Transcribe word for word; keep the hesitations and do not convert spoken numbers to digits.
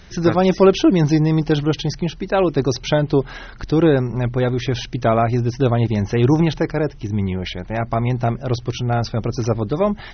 Zdecydowanie polepszyły, między innymi też w Leszczyńskim Szpitalu. Tego sprzętu, który pojawił się w szpitalach, jest zdecydowanie więcej. Również te karetki zmieniły się. Ja pamiętam, rozpoczynałem swoją pracę zawodową,